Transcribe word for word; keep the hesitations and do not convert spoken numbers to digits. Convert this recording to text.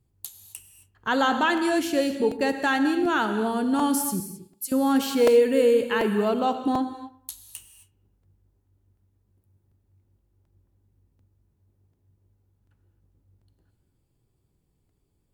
Àlàbá ni ó ṣe ipò kẹta nínú àwọn nọ́ọ̀sì tí wọ́n ṣe eré ayò ọlọ́pọ́n.